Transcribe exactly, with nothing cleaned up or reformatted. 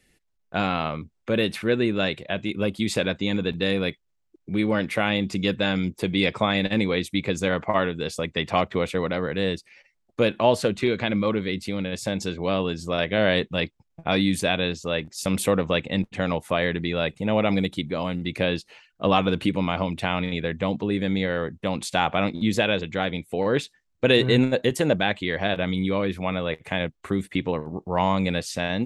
Um, but it's really like at the, like you said, at the end of the day, like we weren't trying to get them to be a client anyways, because they're a part of this, like they talk to us or whatever it is. But also too, it kind of motivates you in a sense as well, is like, all right, like I'll use that as like some sort of like internal fire to be like, you know what, I'm going to keep going, because a lot of the people in my hometown either don't believe in me or don't stop. I don't use that as a driving force, but it, mm-hmm. in the, it's in the back of your head. I mean, you always want to like kind of prove people are wrong in a sense.